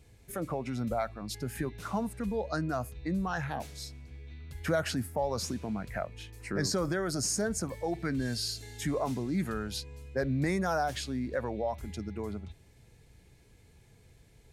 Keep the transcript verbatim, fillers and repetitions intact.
different cultures and backgrounds to feel comfortable enough in my house to actually fall asleep on my couch. True. And so there was a sense of openness to unbelievers that may not actually ever walk into the doors of a